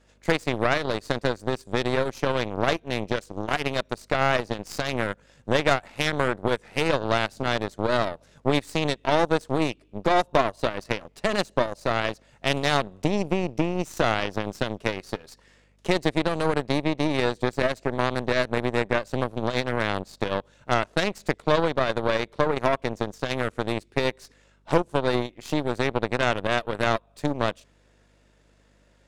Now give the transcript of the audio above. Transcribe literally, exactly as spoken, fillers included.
Tracy Riley sent us this video showing lightning just lighting up the skies in Sanger. They got hammered with hail last night as well. We've seen it all this week. Golf ball size hail, tennis ball size, and now D V D size in some cases. Kids, if you don't know what a D V D is, just ask your mom and dad. Maybe they've got some of them laying around still. Uh, thanks to Chloe, by the way, Chloe Hawkins and Sanger for these pics. Hopefully she was able to get out of that without too much